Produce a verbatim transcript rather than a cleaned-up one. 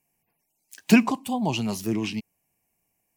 Tylko to może nas wyróżnić.